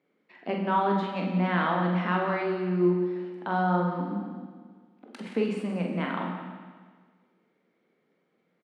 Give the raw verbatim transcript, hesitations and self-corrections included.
acknowledging it now, and how are you um, facing it now?